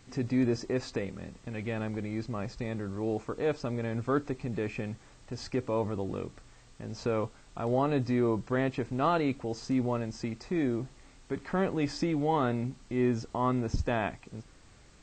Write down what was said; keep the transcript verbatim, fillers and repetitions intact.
to do this if statement. And again, I'm going to use my standard rule for ifs. I'm going to invert the condition to skip over the loop. And so I want to do a branch if not equals C one and C two, but currently C one is on the stack.